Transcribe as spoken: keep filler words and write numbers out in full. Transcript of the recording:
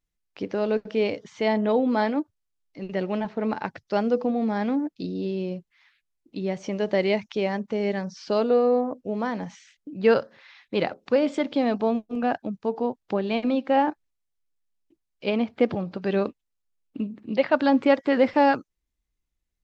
que todo lo que sea no humano, de alguna forma actuando como humano y, y haciendo tareas que antes eran solo humanas. Yo, mira, puede ser que me ponga un poco polémica en este punto, pero deja plantearte, deja